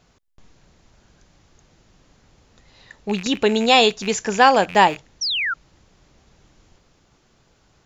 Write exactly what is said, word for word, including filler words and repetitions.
уйди поменяй я тебе сказала дай